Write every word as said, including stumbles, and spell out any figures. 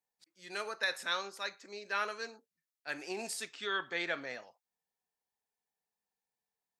You know what that sounds like to me, Donovan? An insecure beta male.